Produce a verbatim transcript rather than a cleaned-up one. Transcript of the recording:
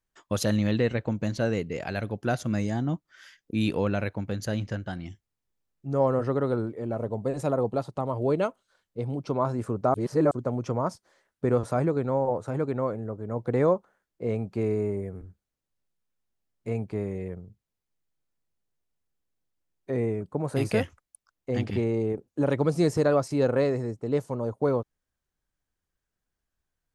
O sea, el nivel de recompensa de, de a largo plazo, mediano y o la recompensa instantánea. No, no, yo creo que el- el- la recompensa a largo plazo está más buena, es mucho más disfrutable, se la disfruta mucho más, pero ¿sabes lo que no, sabes lo que no, en lo que no creo? En que, en que, eh, ¿cómo se ¿En dice? qué? ¿En En qué? que la recompensa tiene que ser algo así de redes, de teléfono, de juegos.